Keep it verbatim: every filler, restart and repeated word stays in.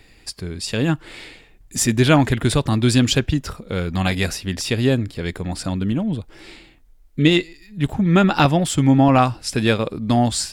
syrien. C'est déjà en quelque sorte un deuxième chapitre euh, dans la guerre civile syrienne qui avait commencé en deux mille onze. Mais du coup, même avant ce moment-là, c'est-à-dire dans